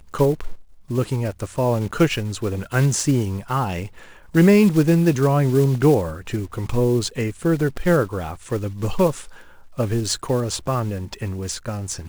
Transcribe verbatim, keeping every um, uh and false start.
Cope, looking at the fallen cushions with an unseeing eye, remained within the drawing-room door to compose a further paragraph for the behoof of his correspondent in Wisconsin.